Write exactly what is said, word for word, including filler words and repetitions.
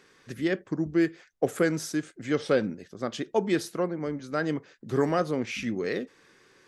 dwie próby ofensyw wiosennych. To znaczy obie strony moim zdaniem gromadzą siły